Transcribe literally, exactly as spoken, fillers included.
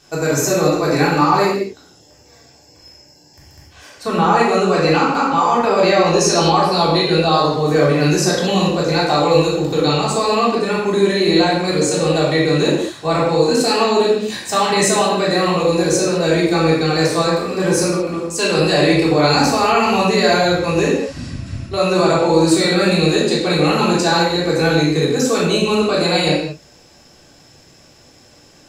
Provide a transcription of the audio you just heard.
அந்த ரிசல்ட் வந்து பார்த்தீங்கன்னா நாளை ஸோ நாளைக்கு வந்து பார்த்தீங்கன்னா மாவட்ட வாரியாக வந்து சில மாவட்டங்கள் அப்டேட் வந்து ஆக போகுது அப்படின்னு வந்து சற்றுமுன் வந்து பார்த்தீங்கன்னா தகவல் வந்து கொடுத்துருக்காங்க. ஸோ அதனால் பார்த்தீங்கன்னா குடியுரிமையில் எல்லாருக்குமே ரிசல்ட் வந்து அப்டேட் வந்து வரப்போகுது. ஸோ அதனால் ஒரு செவன் டேஸாக வந்து பார்த்தீங்கன்னா நம்மளுக்கு வந்து ரிசல்ட் வந்து அறிவிக்காமல் இருக்காங்க இல்லையா. ஸோ அதுக்கு வந்து ரிசல்ட் ரிசல்ட் வந்து அறிவிக்க போகிறாங்க. ஸோ அதனால் நம்ம வந்து யாருக்கு வந்து வந்து வரப்போகுது. ஸோ எல்லாமே நீங்கள் வந்து செக் பண்ணிக்கணும். நம்ம சேனல்லேயே பார்த்தீங்கன்னா லிங்க் இருக்குது. ஸோ நீங்கள் வந்து பார்த்தீங்கன்னா